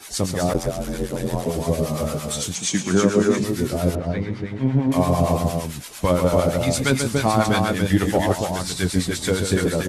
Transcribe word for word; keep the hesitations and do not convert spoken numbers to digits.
some guys have made a lot of uh, superhero movies that I haven't seen. Um, but uh, he spent some time in, in beautiful Oklahoma City, associated with